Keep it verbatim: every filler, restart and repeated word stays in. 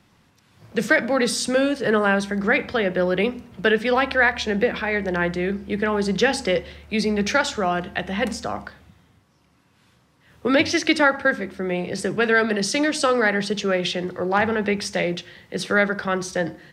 The fretboard is smooth and allows for great playability, but if you like your action a bit higher than I do, you can always adjust it using the truss rod at the headstock. What makes this guitar perfect for me is that whether I'm in a singer-songwriter situation or live on a big stage, it's forever constant,